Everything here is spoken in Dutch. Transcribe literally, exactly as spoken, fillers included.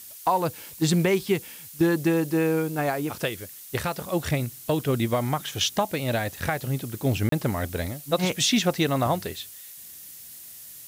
alle... Dus een beetje de... de, de nou ja, je... Wacht even. Je gaat toch ook geen auto die waar Max Verstappen in rijdt... ga je toch niet op de consumentenmarkt brengen? Dat nee. is precies wat hier aan de hand is.